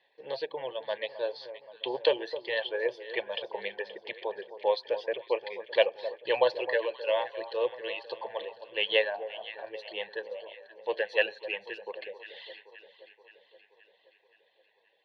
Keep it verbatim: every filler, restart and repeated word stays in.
No sé cómo lo manejas tú, tal vez si tienes redes que me recomiendes qué tipo de post hacer, porque claro, yo muestro que hago el trabajo y todo, pero ¿y esto cómo le, le llega a, a mis clientes o potenciales clientes? Porque